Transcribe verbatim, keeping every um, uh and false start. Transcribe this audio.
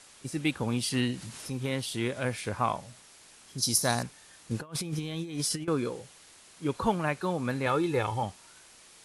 伊思碧孔医师，今天十月二十号，星期三，很高兴今天叶医师又有有空来跟我们聊一聊吼。